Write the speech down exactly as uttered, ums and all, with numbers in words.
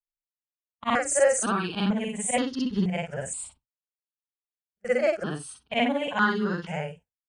Answer story, Emily, the safety pin necklace. The necklace. Emily, are you okay?